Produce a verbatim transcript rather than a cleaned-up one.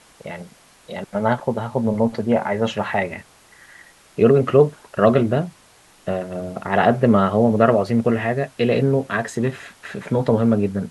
يعني يعني انا هاخد هاخد من النقطه دي، عايز اشرح حاجه. يورجن كلوب الراجل ده، آه على قد ما هو مدرب عظيم وكل حاجه، الا انه عكس بيف في في نقطه مهمه جدا.